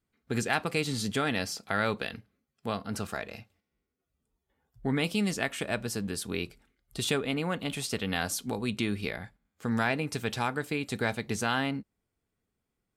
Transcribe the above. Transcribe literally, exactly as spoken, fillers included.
because applications to join us are open. Well, until Friday. We're making this extra episode this week to show anyone interested in us what we do here, from writing to photography to graphic design.